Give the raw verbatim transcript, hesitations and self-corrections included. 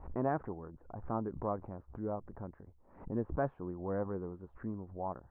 And afterwards, I found it broadcast throughout the country, and especially wherever there was a stream of water.